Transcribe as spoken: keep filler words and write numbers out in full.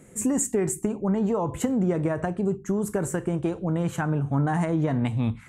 पिछले स्टेट्स थी उन्हें ये ऑप्शन दिया गया था कि वो चूज़ कर सकें कि उन्हें शामिल होना है या नहीं।